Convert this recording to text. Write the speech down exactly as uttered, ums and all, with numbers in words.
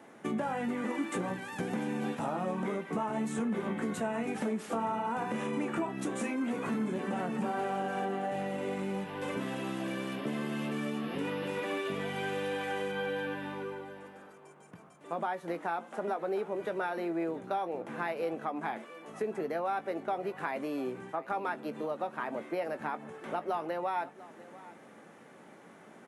ได้ไม่รู้จบ Power by ส่วนรวมเครื่องใช้ไฟฟ้ามีครบทุกสิ่งให้คุณเลือกมากมายพ่อบายสวัสดีครับสำหรับวันนี้ผมจะมารีวิวกล้อง High End Compact ซึ่งถือได้ว่าเป็นกล้องที่ขายดีเพราะเข้ามากี่ตัวก็ขายหมดเกลี้ยงนะครับรับรองได้ว่า